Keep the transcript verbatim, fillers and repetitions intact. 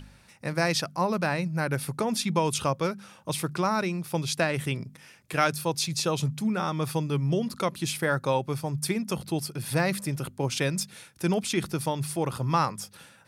en wijzen allebei naar de vakantieboodschappen als verklaring van de stijging. Kruidvat ziet zelfs een toename van de mondkapjesverkopen van twintig tot vijfentwintig procent ten opzichte van vorige maand.